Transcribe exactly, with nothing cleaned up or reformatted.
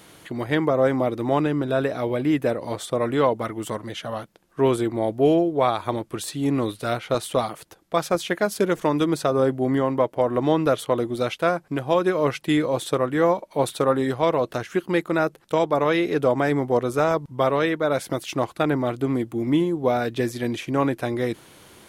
که مهم برای مردمان ملل اولی در استرالیا برگزار می شود. روز مابو و همه‌پرسی نوزده شصت و هفت. پس از شکست رفراندوم صدای بومیان به پارلمان در سال گذشته، نهاد آشتی استرالیا استرالیایی ها را تشویق می کند تا برای ادامه مبارزه برای به رسمیت شناختن مردم بومی و جزیره نشینان تنگه